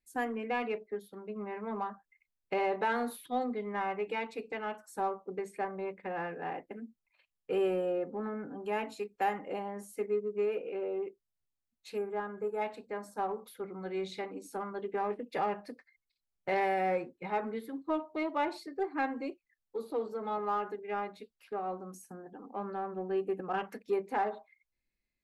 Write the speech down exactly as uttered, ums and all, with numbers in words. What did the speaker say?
sen neler yapıyorsun bilmiyorum ama e, ben son günlerde gerçekten artık sağlıklı beslenmeye karar verdim. E, bunun gerçekten e, sebebi de e, çevremde gerçekten sağlık sorunları yaşayan insanları gördükçe artık e, hem gözüm korkmaya başladı hem de bu son zamanlarda birazcık kilo aldım sanırım. Ondan dolayı dedim artık yeter.